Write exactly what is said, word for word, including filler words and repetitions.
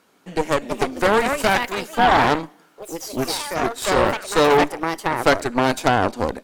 They had the very factory farm, which, which, which uh, so affected my childhood.